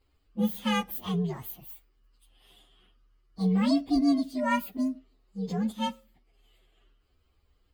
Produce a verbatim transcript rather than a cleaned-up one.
mishaps and losses. In my opinion, if you ask me, you don't have